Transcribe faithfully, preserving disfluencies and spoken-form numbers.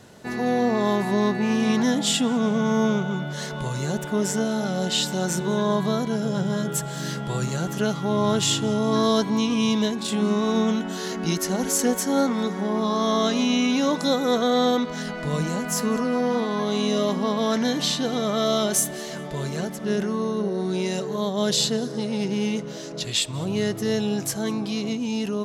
پا و بینشون باید گذشت از باورت، باید رها شد نیمه جون بی ترس تنهایی و غم، باید تو رویاها نشست، باید به روی عاشقی چشمای دلتنگی رو